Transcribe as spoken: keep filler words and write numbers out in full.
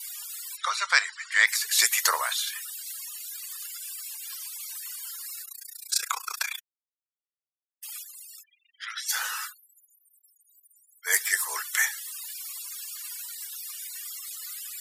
Cosa farebbe Jax se ti trovasse? Secondo te? Giusto. Vecchie colpe.